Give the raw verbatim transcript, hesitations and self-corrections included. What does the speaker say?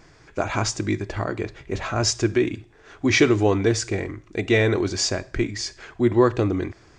That has to be the target. It has to be. We should have won this game. Again, it was a set piece. We'd worked on them in